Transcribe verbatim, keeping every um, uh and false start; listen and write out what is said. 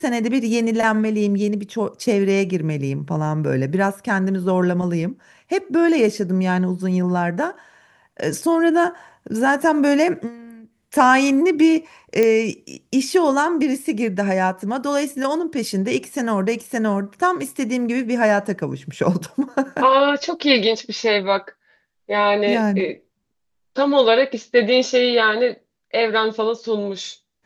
senede bir yenilenmeliyim, yeni bir ço- çevreye girmeliyim falan böyle. Biraz kendimi zorlamalıyım. Hep böyle yaşadım yani uzun yıllarda. E, Sonra da zaten böyle mm, tayinli bir e, işi olan birisi girdi hayatıma. Dolayısıyla onun peşinde iki sene orada, iki sene orada tam istediğim gibi bir hayata kavuşmuş oldum. Aa, çok ilginç bir şey bak. Yani Yani. e, tam olarak istediğin şeyi yani evren sana sunmuş.